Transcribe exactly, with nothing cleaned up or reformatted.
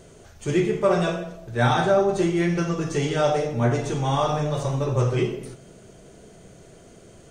ചുരുക്കി പറഞ്ഞാൽ രാജാവ് ചെയ്യേണ്ടുന്നത് ചെയ്യാതെ മടിച്ചു മാറി നിന്ന സന്ദർഭത്തിൽ